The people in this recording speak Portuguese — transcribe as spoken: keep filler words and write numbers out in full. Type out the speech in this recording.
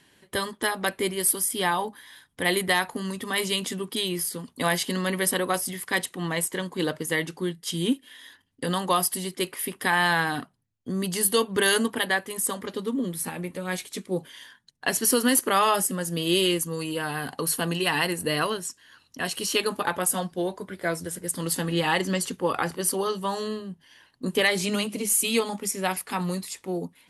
tanta bateria social pra lidar com muito mais gente do que isso. Eu acho que no meu aniversário eu gosto de ficar, tipo, mais tranquila, apesar de curtir. Eu não gosto de ter que ficar me desdobrando pra dar atenção pra todo mundo, sabe? Então eu acho que, tipo, as pessoas mais próximas mesmo e a- os familiares delas, eu acho que chegam a passar um pouco por causa dessa questão dos familiares, mas, tipo, as pessoas vão interagindo entre si, eu não precisar ficar muito, tipo.